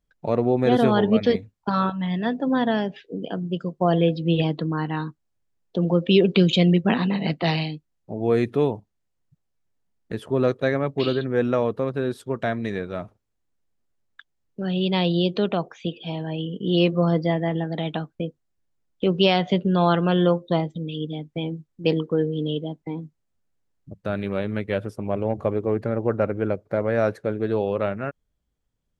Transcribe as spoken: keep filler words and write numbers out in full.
और वो मेरे यार से और भी होगा तो नहीं। काम है ना तुम्हारा। अब देखो कॉलेज भी है तुम्हारा, तुमको ट्यूशन भी पढ़ाना रहता है। वही तो। इसको लगता है कि मैं पूरे दिन वेला होता हूँ, वैसे इसको टाइम नहीं देता। वही ना, ये तो टॉक्सिक है भाई। ये बहुत ज्यादा लग रहा है टॉक्सिक। क्योंकि ऐसे नॉर्मल लोग तो ऐसे नहीं रहते हैं, बिल्कुल भी नहीं रहते हैं। पता नहीं भाई मैं कैसे संभालूंगा, कभी कभी तो मेरे को डर भी लगता है भाई, आजकल के जो हो रहा है ना,